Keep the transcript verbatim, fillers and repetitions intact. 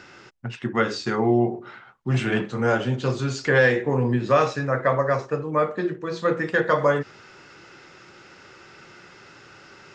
Acho que vai ser o, o jeito, né? A gente às vezes quer economizar, você ainda acaba gastando mais, porque depois você vai ter que acabar